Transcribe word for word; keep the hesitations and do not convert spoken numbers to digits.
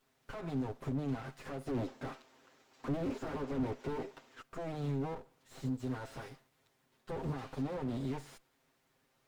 神の国が近づいた。悔い改めて福音を信じなさいと、まあ、このようにイエス